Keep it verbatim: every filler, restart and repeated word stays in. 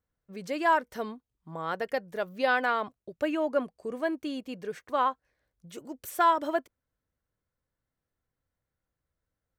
विजयार्थं मादकद्रव्याणाम् उपयोगं कुर्वन्ति इति दृष्ट्वा जुगुप्सा अभवत्।